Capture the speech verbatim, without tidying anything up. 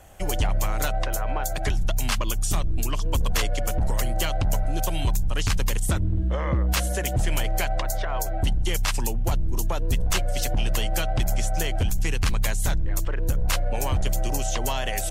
ويا بارات سلامات أكلت أمبلكسات ملخبطة بكبت كوعنجات بطني طمت طرشت برسات السرق في مايكات في الجيب فلوات جروبات بتجيك في شكل ضيقات بتقيس ليك الفرد مقاسات مواقف دروس شوارع